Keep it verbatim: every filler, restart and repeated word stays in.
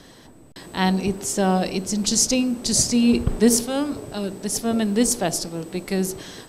And it's uh, it's interesting to see this film, uh, this film in this festival, because